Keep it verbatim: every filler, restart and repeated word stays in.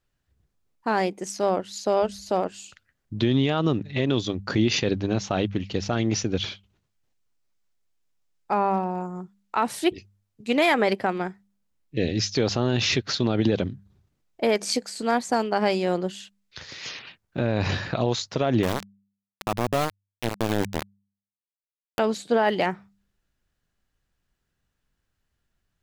Haydi sor, sor, sor. Dünyanın en uzun kıyı şeridine sahip ülkesi hangisidir? Aa, Afrik, Güney Amerika mı? E, istiyorsan şık sunabilirim. Evet, şık sunarsan daha iyi olur. Eh, Avustralya, Kanada, Endonezya. Avustralya.